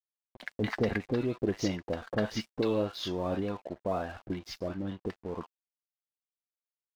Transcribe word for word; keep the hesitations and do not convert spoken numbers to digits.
El territorio presenta casi toda su área ocupada, principalmente por